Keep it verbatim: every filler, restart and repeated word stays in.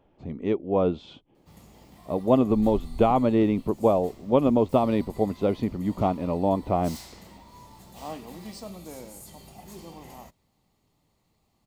team. It was uh, one of the most dominating, well, one of the most dominating performances I've seen from UConn in a long time.